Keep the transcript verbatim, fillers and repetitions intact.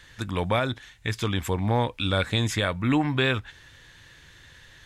global. Esto lo informó la agencia Bloomberg.